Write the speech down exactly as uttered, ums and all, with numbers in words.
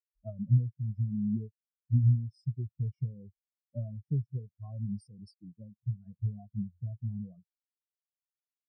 um, emotional journey with these more superficial, uh, first world problems, so to speak, like can I pay off in the death monologue.